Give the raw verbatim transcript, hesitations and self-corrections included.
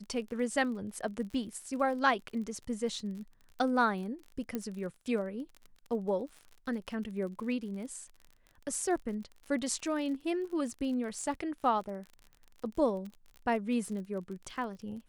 to take the resemblance of the beasts you are like in disposition, a lion, because of your fury, a wolf, on account of your greediness, a serpent, for destroying him who has been your second father, a bull, by reason of your brutality.